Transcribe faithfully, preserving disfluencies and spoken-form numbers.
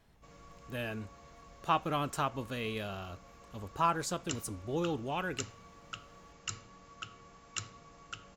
Then pop it on top of a uh, of a pot or something with some boiled water. Get